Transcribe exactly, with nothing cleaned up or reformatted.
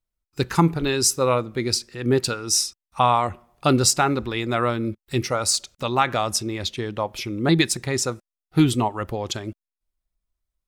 the companies that are the biggest emitters are understandably in their own interest the laggards in E S G adoption. Maybe it's a case of who's not reporting.